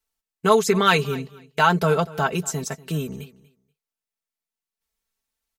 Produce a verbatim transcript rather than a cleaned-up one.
Nousi maihin ja antoi ottaa itsensä kiinni.